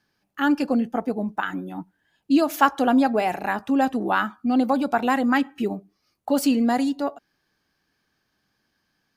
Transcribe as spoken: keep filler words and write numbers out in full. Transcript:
anche con il proprio compagno. Io ho fatto la mia guerra, tu la tua, non ne voglio parlare mai più. Così il marito